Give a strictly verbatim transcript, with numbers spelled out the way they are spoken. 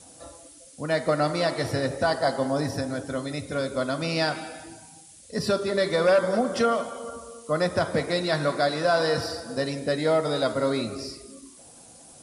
una economía que se destaca, como dice nuestro ministro de Economía. Eso tiene que ver mucho con estas pequeñas localidades del interior de la provincia.